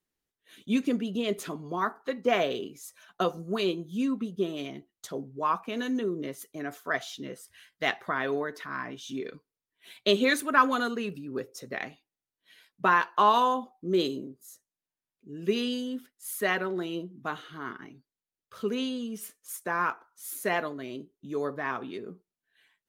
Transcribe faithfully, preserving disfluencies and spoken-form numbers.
You can begin to mark the days of when you began to walk in a newness and a freshness that prioritize you. And here's what I want to leave you with today. By all means, leave settling behind. Please stop settling your value.